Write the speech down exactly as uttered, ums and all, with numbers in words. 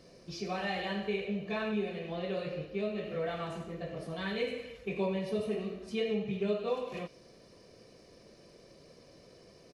y llevar adelante un cambio en el modelo de gestión del programa de asistentes personales, que comenzó siendo un piloto, pero